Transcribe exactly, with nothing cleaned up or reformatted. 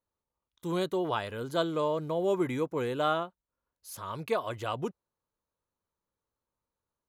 तुवें तो व्हायरल जाल्लो नवो व्हिडियो पळयला? सामकें अजापूच